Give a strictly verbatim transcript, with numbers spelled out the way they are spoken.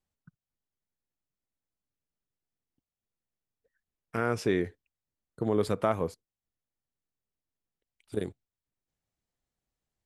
Ah, sí, como los atajos. Sí.